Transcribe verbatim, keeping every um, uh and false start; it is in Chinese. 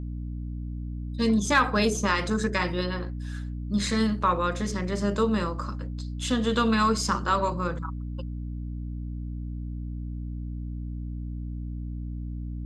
所以你现在回忆起来，就是感觉你生宝宝之前这些都没有考，甚至都没有想到过会有这样。